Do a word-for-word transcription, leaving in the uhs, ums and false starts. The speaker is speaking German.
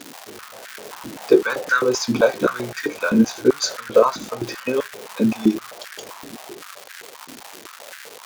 Der Bandname ist dem gleichnamigen Titel eines Films von Lars von Trier entliehen.